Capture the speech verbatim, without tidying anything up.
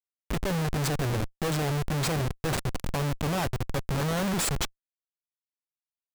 poi non pensate a cosa non pensate a quanto male, perché non è